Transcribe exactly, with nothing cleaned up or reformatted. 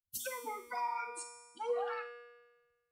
Super Guns!